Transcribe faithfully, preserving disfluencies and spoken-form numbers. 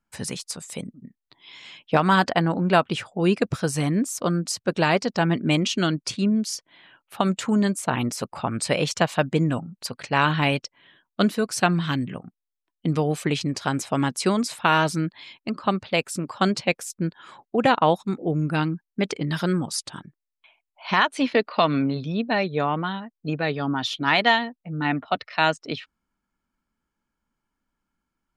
für sich zu finden. Jorma hat eine unglaublich ruhige Präsenz und begleitet damit Menschen und Teams, vom Tun ins Sein zu kommen, zu echter Verbindung, zu Klarheit und wirksamen Handlung. In beruflichen Transformationsphasen, in komplexen Kontexten oder auch im Umgang mit inneren Mustern. Herzlich willkommen, lieber Jorma, lieber Jorma Schneider, in meinem Podcast Ich